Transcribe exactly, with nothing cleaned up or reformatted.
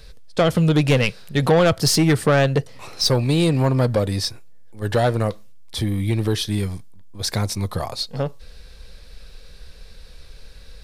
Start from the beginning. You're going up to see your friend. So me and one of my buddies, we're driving up to University of Wisconsin La Crosse. Uh-huh.